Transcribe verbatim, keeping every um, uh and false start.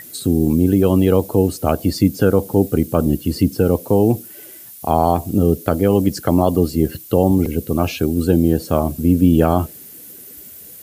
sú milióny rokov, státisíce rokov, prípadne tisíce rokov. A tá geologická mladosť je v tom, že to naše územie sa vyvíja